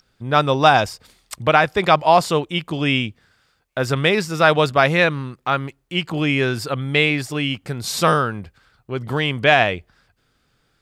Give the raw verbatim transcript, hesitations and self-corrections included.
nonetheless. But I think I'm also equally, as amazed as I was by him, I'm equally as amazedly concerned with Green Bay.